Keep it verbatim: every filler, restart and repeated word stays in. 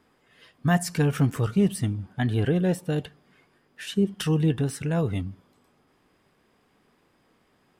Matt's girlfriend forgives him, and he realizes that she truly does love him.